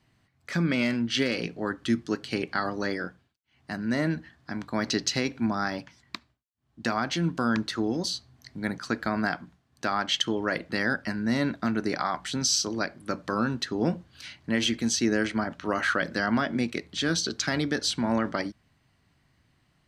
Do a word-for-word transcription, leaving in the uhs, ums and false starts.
Command J, or duplicate our layer. And then I'm going to take my dodge and burn tools. I'm going to click on that dodge tool right there, and then under the options select the burn tool, and as you can see there's my brush right there. I might make it just a tiny bit smaller by